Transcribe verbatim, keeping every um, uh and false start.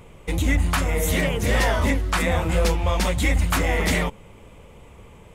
Get down, get down, get down, little mama, get down.